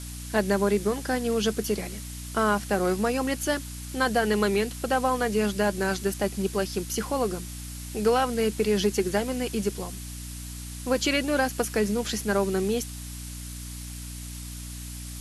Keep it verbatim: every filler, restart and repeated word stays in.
Одного ребенка они уже потеряли, а второй в моем лице на данный момент подавал надежды однажды стать неплохим психологом. Главное — пережить экзамены и диплом. В очередной раз поскользнувшись на ровном месте,